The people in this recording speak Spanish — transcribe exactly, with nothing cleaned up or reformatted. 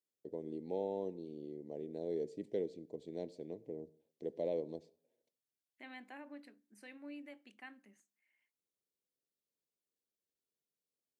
con limón y marinado y así, pero sin cocinarse, ¿no? Pero preparado más. Se me antoja mucho. Soy muy de picantes.